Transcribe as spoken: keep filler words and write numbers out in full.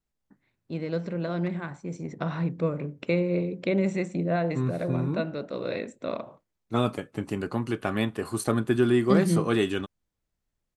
Y del otro lado no es así, decís, ay, ¿por qué? ¿Qué necesidad de estar Ujú. aguantando todo esto? No, te, te entiendo completamente. Justamente yo le digo eso. Ujú. Oye, yo no